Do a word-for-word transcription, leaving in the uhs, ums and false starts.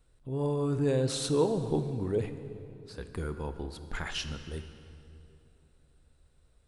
"Oh, they're so hungry," said Gobobbles passionately.